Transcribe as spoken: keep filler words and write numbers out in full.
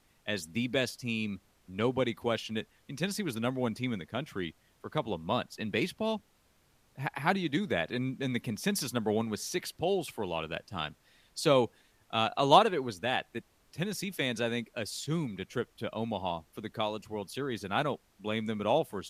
as the best team. Nobody questioned it. And Tennessee was the number one team in the country for a couple of months. In baseball, h- how do you do that? And, and the consensus number one was six polls for a lot of that time. So uh, a lot of it was that, that Tennessee fans, I think, assumed a trip to Omaha for the College World Series, and I don't blame them at all for